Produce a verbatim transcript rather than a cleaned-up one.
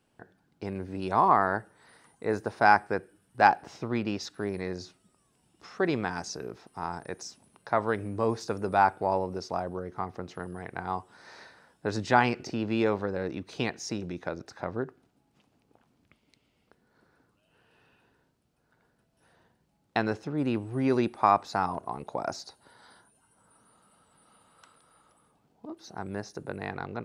in V R is the fact that that three D screen is pretty massive. Uh, it's covering most of the back wall of this library conference room right now. There's a giant T V over there that you can't see because it's covered. And the three D really pops out on Quest. Whoops, I missed a banana. I'm gonna